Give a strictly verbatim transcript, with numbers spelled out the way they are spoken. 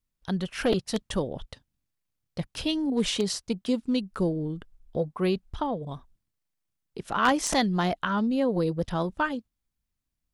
and the traitor thought, "The king wishes to give me gold or great power. If I send my army away without fight,